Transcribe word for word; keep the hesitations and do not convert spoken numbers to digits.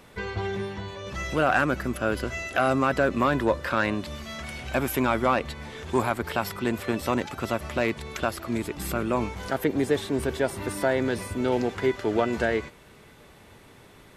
Well, I am a composer. Um, I don't mind what kind. Everything I write will have a classical influence on it because I've played classical music for so long. I think musicians are just the same as normal people. One day